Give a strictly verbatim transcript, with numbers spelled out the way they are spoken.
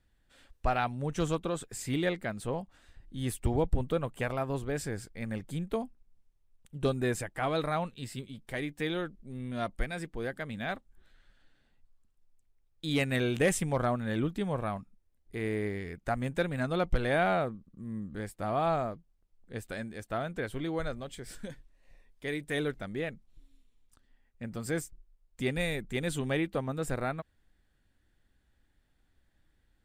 Para muchos otros sí le alcanzó y estuvo a punto de noquearla dos veces. En el quinto, donde se acaba el round y, y Katie Taylor apenas si podía caminar. Y en el décimo round, en el último round, eh, también terminando la pelea, estaba, estaba entre azul y buenas noches. Katie Taylor también. Entonces, tiene, tiene su mérito Amanda Serrano.